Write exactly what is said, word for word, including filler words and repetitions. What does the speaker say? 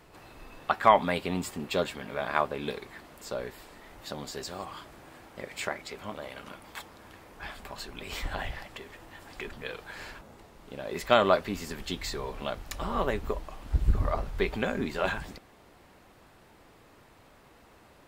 I can't make an instant judgment about how they look. So if, if someone says, oh, they're attractive, aren't they? And I'm like, possibly. I, I don't I don't know. You know, it's kind of like pieces of a jigsaw. Like, oh, they've got, got a rather big nose.